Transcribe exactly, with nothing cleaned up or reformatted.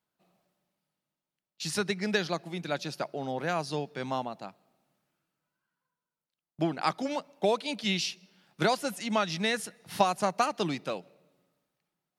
Și să te gândești la cuvintele acestea, onorează-o pe mama ta. Bun, acum, cu ochii închiși, vreau să-ți imaginezi fața tatălui tău.